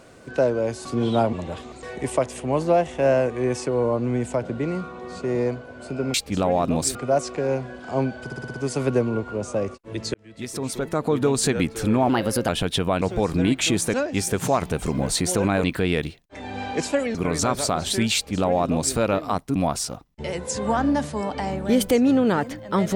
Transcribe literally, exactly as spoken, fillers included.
Vai să armada. E foarte frumos doar, este o anumire foarte bine și suntem știi la o atmosferă. Că am putut să vedem lucrul ăsta aici. Este un spectacol deosebit. Nu am mai văzut așa ceva în opor mic și este, este foarte frumos. Este una nicăieri. Grozav să asiști la o atmosferă atât frumoasă. Este minunat. Am